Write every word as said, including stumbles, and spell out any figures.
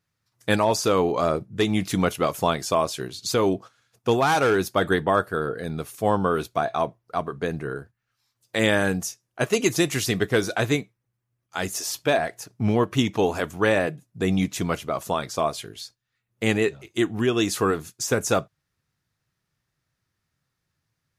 And also, uh, They Knew Too Much About Flying Saucers. So the latter is by Gray Barker, and the former is by Al- Albert Bender. And I think it's interesting because I think, I suspect more people have read They Knew Too Much About Flying Saucers. And it, yeah. it really sort of sets up